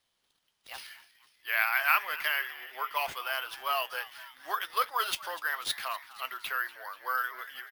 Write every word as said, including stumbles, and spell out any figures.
Yep. Yeah, I, I'm going to kind of work off of that as well. That we're, look where this program has come under Terry Moore, where you,